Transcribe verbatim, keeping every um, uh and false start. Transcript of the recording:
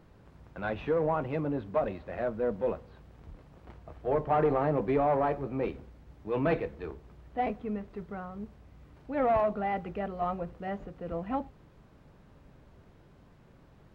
And I sure want him and his buddies to have their bullets. A four-party line will be all right with me. We'll make it do. Thank you, Mister Brown. We're all glad to get along with Les if it'll help